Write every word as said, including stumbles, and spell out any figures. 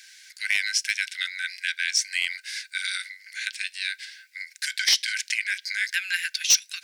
akkor én ezt egyáltalán nem nevezném hát egy ködös történetnek. Nem lehet, hogy sokkal